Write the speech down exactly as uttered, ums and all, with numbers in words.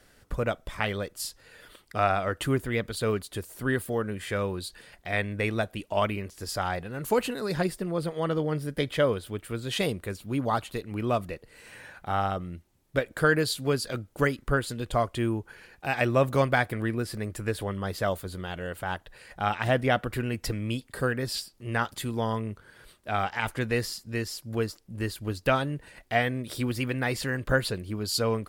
put up pilots uh, or two or three episodes to three or four new shows, and they let the audience decide. And unfortunately, Heistin wasn't one of the ones that they chose, which was a shame because we watched it and we loved it. Um, but Curtis was a great person to talk to. I love going back and re-listening to this one myself, as a matter of fact. Uh, I had the opportunity to meet Curtis not too long uh, after this this was this was done, and he was even nicer in person. He was so